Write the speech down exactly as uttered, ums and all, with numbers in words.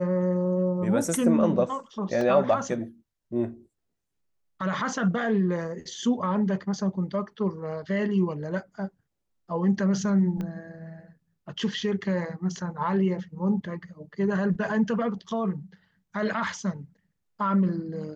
آه، بيبقى سيستم ممكن انضف ارخص يعني، على اوضح حسب. كده. مم. على حسب بقى ال- السوق عندك مثلا كونتراكتور آه، غالي ولا لا، او انت مثلا آه، هتشوف شركة مثلا عالية في المنتج او كده. هل بقى انت بقى بتقارن هل احسن اعمل